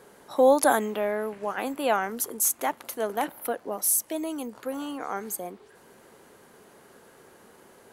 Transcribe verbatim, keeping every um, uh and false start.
Hold under, wind the arms, and step to the left foot while spinning and bringing your arms in.